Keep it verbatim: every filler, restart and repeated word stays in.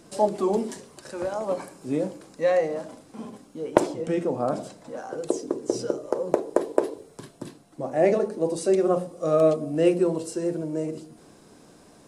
Van toen. Geweldig. Zie je? Ja, ja, ja. Jeetje. Pekelhard. Ja, dat zie je zo. Maar eigenlijk, laten we zeggen vanaf uh, negentienhonderdzevenennegentig